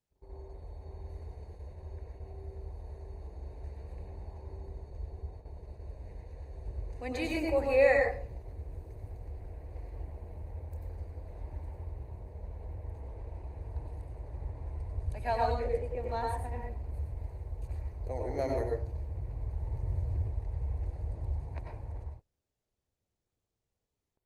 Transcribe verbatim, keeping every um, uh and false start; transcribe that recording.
When do you think we'll hear? Like how long did it take him last time? Don't remember.